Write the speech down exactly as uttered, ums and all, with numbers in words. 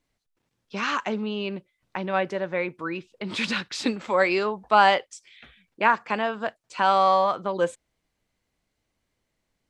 yeah, I mean, I know I did a very brief introduction for you, but yeah, kind of tell the listeners